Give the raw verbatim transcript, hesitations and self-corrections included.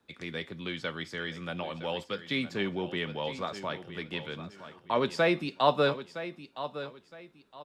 they could lose every series and they're not in Worlds, but G two will be in Worlds. That's like the given. I would say the other. I would say the other.